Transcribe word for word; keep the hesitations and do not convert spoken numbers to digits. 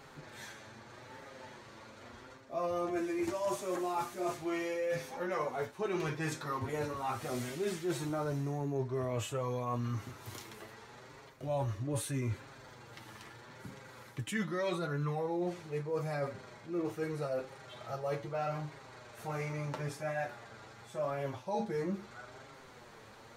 Um, and then he's also locked up with, or no, I put him with this girl, but he hasn't locked up with her. This is just another normal girl, so, um, well, we'll see. The two girls that are normal, they both have little things I, I liked about them. Flaming, this, that. So I am hoping